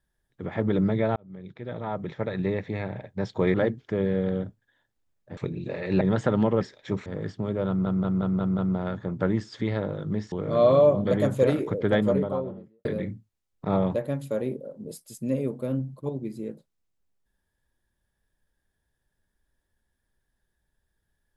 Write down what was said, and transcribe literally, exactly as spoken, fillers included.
بحب لما اجي العب من كده العب بالفرق اللي هي فيها ناس كويسه. لعبت آه، في ال... يعني مثلا مره اشوف اسمه ايه ده، لما لما لما لما لما كان باريس فيها ميسي و- اه، ده ومبابي كان وبتاع، فريق كنت كان دايما فريق بلعب قوي. أنا الفرق دي. ده اه. كان فريق استثنائي وكان قوي بزيادة.